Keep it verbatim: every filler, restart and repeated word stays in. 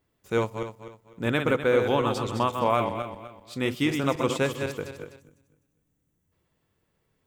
Θεό, δεν έπρεπε εγώ να σας μάθω άλλο. Συνεχίστε να προσεύχεστε.